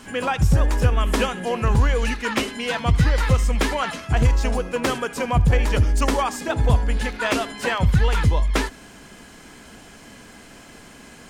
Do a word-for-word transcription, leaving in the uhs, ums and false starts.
Me like silk till I'm done. On the real, you can meet me at my crib for some fun. I hit you with the number to my pager. So raw, step up and kick that uptown flavor.